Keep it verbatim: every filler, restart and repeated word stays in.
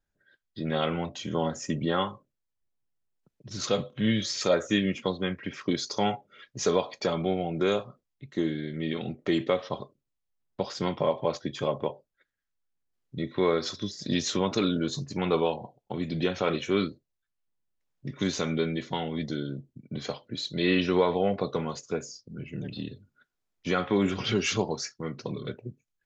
Généralement, tu vends assez bien. Ce sera plus, ce sera assez, je pense même plus frustrant de savoir que tu es un bon vendeur et que, mais on te paye pas for- forcément par rapport à ce que tu rapportes. Du coup, euh, surtout, j'ai souvent le sentiment d'avoir envie de bien faire les choses. Du coup, ça me donne des fois envie de, de faire plus. Mais je le vois vraiment pas comme un stress. Je me D'accord. dis, je vis un peu au jour le jour aussi en même temps dans ma tête.